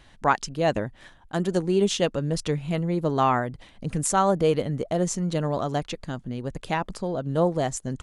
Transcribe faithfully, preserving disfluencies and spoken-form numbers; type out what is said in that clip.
brought together under the leadership of Mister Henry Villard and consolidated in the Edison General Electric Company with a capital of no less than